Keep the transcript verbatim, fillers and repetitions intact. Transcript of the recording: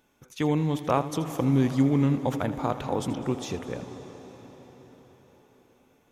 Die Aktion muss dazu von Millionen auf ein paar Tausend reduziert werden.